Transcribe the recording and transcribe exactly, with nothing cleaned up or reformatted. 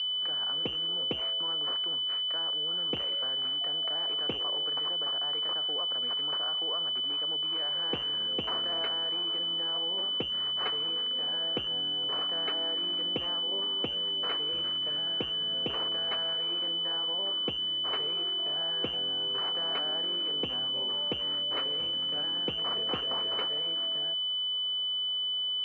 Ka ang ingin mo, mga gustong kaunan kay palitan ka. Itato ka o prinsesa, basta ari ka sa kuha. Promise mo sa ako ang adibli ka mo biyahan. Basta ari ka na o, safe ka. Basta ari ka na o, safe ka. Basta ari ka na o, safe ka. Basta ari ka na o, safe ka. Safe ka, safe ka.